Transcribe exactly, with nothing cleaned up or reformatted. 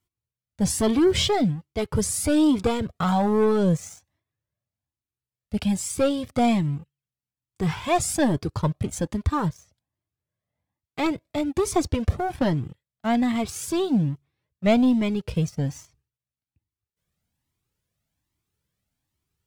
the solution that could save them hours, that can save them the hassle to complete certain tasks. And, and this has been proven, and I have seen many, many cases.